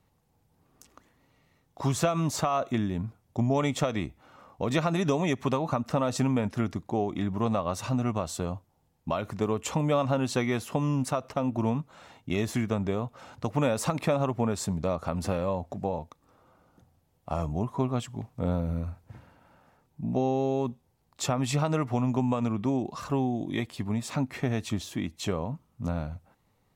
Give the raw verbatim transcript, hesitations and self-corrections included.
구삼사일 님, 굿모닝 차디. 어제 하늘이 너무 예쁘다고 감탄하시는 멘트를 듣고 일부러 나가서 하늘을 봤어요. 말 그대로 청명한 하늘색의 솜사탕 구름 예술이던데요. 덕분에 상쾌한 하루 보냈습니다. 감사해요. 꾸벅. 아유, 뭘 그걸 가지고. 에. 뭐 잠시 하늘을 보는 것만으로도 하루의 기분이 상쾌해질 수 있죠. 네.